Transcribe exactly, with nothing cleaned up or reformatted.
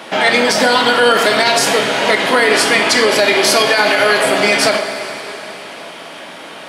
And he was down to earth, and that's the, the greatest thing too, is that he was so down to earth for being such